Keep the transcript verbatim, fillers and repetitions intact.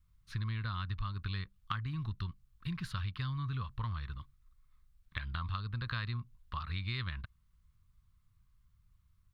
സിനിമയുടെ ആദ്യ ഭാഗത്തിലെ അടിയും കുത്തും എനിക്ക് സഹിക്കാവുന്നതിലും അപ്പുറമായിരുന്നു. രണ്ടാം ഭാഗത്തിൻ്റെ കാര്യം പറയുകയേ വേണ്ട.